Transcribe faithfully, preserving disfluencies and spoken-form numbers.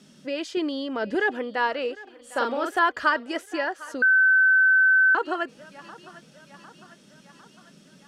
वेशिनी मधुरभण्डारे समोसाखाद्यस्य सु अभवत्।